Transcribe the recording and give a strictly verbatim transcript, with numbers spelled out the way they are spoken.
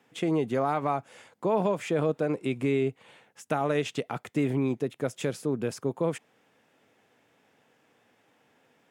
Čejně dělává, koho všeho ten Iggy stále ještě aktivní, teďka s čerstvou deskou, koho všeho